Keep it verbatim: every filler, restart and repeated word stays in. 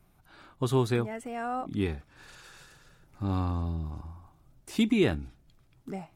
어서 오세요. 안녕하세요. 예. 어, 티비엔. 네.